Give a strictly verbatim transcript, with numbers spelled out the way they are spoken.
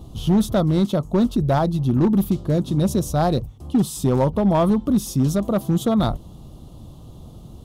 justamente a quantidade de lubrificante necessária que o seu automóvel precisa para funcionar.